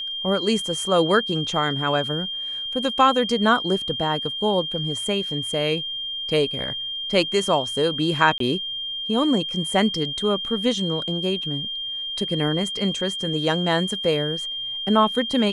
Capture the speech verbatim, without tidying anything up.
or at least a slow-working charm, however, for the father did not lift a bag of gold from his safe and say, "Take her, take this also, be happy." He only consented to a provisional engagement, took an earnest interest in the young man's affairs, and offered to make